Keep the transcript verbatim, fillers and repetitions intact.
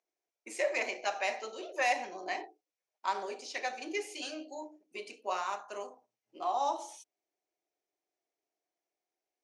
E você vê, a gente está perto do inverno, né? À noite chega a vinte e cinco, vinte e quatro. Nossa!